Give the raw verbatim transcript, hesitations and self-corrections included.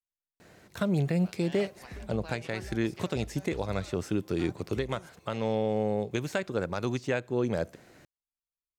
官民連携であの開催することについてお話をするということで、まああのウェブサイトから窓口役を今やって